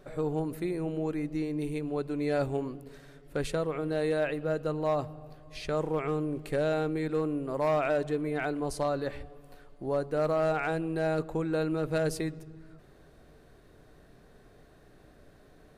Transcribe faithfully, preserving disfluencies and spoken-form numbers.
ويصلحهم في أمور دينهم ودنياهم. فشرعنا يا عباد الله شرع كامل راعى جميع المصالح ودرى عنا كل المفاسد.